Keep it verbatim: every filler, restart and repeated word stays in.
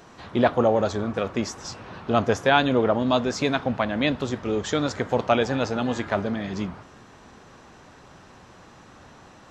y la colaboración entre artistas. Durante este año logramos más de cien acompañamientos y producciones que fortalecen la escena musical de Medellín.